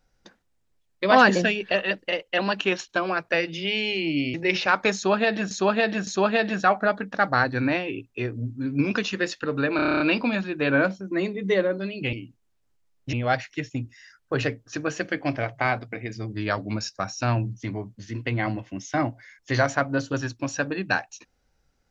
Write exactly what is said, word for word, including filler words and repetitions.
Eu acho que isso Olha, aí é, é, é uma questão até de deixar a pessoa realizou, realizou, realizar o próprio trabalho, né? Eu nunca tive esse problema nem com minhas lideranças, nem liderando ninguém. Eu acho que assim, poxa, se você foi contratado para resolver alguma situação, desenvol- desempenhar uma função, você já sabe das suas responsabilidades.